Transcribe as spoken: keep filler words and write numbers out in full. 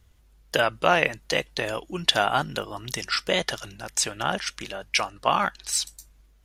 Dabei entdeckte er unter anderem den späteren Nationalspieler John Barnes.